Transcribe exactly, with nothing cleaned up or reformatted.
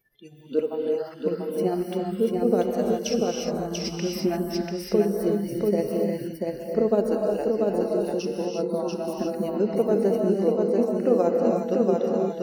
Eu durante durante prowadzę prowadzę prowadzę do służby, następnie wyprowadzę, wyprowadzę, wprowadzę,